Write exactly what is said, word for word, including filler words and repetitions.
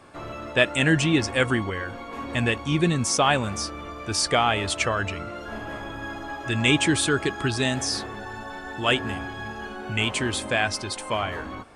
That energy is everywhere, and that even in silence, the sky is charging. The Nature Circuit presents Lightning, nature's fastest fire.